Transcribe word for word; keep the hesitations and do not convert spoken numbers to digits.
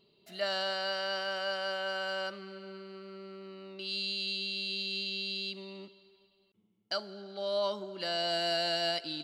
لام ميم الله لا إله